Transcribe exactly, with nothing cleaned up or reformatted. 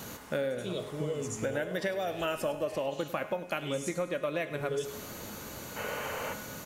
เออดังนั้นไม่ใช่ว่ามาสองต่อสองเป็นฝ่ายป้องกันเหมือนที่เข้าใจตอนแรกนะครับ